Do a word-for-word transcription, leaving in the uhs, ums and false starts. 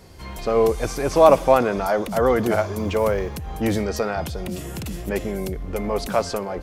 So it's, it's a lot of fun, and I, I really do enjoy using the Synapse and making the most custom like